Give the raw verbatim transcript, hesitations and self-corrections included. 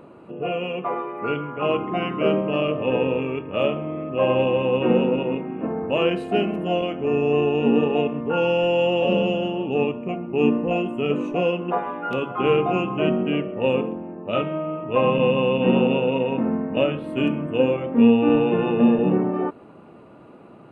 When God came in my heart, and now my sins are gone, the Lord took full possession, the devil did depart, and now my sins are gone.